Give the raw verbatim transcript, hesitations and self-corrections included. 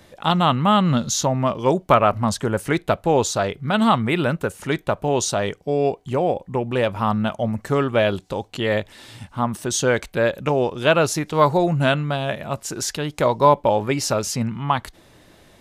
Annan man som ropade att man skulle flytta på sig, men han ville inte flytta på sig och ja, då blev han omkullvält och eh, han försökte då rädda situationen med att skrika och gapa och visa sin makt.